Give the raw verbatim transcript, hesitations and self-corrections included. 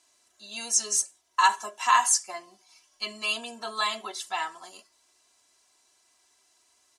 uses Athapascan in naming the language family.